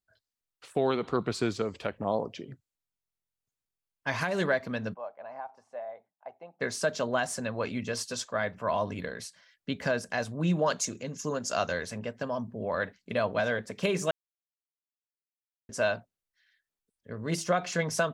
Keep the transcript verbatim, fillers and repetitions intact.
for the purposes of technology. I highly recommend the book. And I have to say, I think there's such a lesson in what you just described for all leaders, because as we want to influence others and get them on board, you know, whether it's a case like it's a restructuring something,